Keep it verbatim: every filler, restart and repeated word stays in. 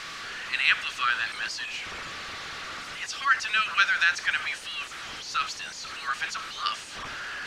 and amplify that message. It's hard to know whether that's going to be full of substance or if it's a bluff.